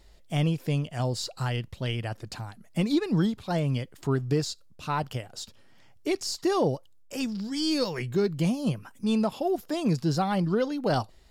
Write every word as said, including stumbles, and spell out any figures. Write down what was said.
anything else I had played at the time. And even replaying it for this podcast, it's still a really good game. I mean, the whole thing is designed really well.